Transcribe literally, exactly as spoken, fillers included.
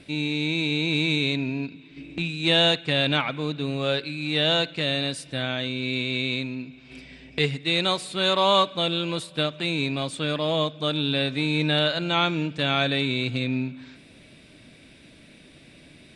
إياك نعبد وإياك نستعين اهدنا الصراط المستقيم صراط الذين أنعمت عليهم